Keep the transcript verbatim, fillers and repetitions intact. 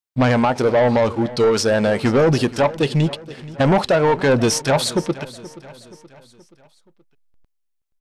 Maar hij maakte dat allemaal goed door zijn uh, geweldige traptechniek. Hij mocht daar ook uh, de strafschoppen...